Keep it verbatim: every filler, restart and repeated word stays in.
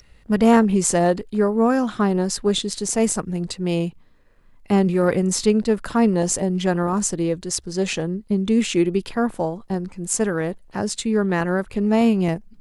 "Madame," he said, "your Royal Highness wishes to say something to me, and your instinctive kindness and generosity of disposition induce you to be careful and considerate as to your manner of conveying it.